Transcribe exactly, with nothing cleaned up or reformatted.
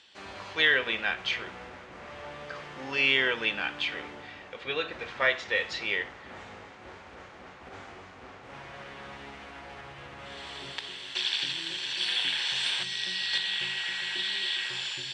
Clearly not true. Clearly not true. If we look at the fight stats here,